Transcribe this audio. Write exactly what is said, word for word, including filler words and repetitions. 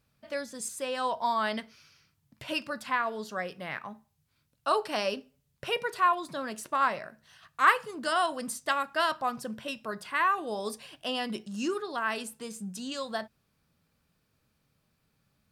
There's a sale on paper towels right now. Okay, paper towels don't expire. I can go and stock up on some paper towels and utilize this deal that